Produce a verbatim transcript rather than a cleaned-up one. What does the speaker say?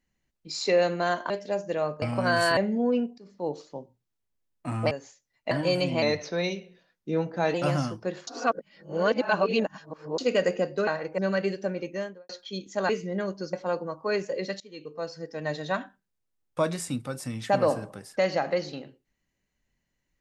Chama Outras Drogas. Ah, a... É muito fofo. Ah. É Anne Hathaway e um carinha uh-huh. super fofo. Onde barroguinha? Vou te ligar daqui a dois horas. Meu marido tá me ligando. Acho que, sei lá, dez minutos. Vai falar alguma coisa? Eu já te ligo. Posso retornar já já? Pode sim, pode sim. A gente tá conversa bom. Depois. Até já. Beijinho.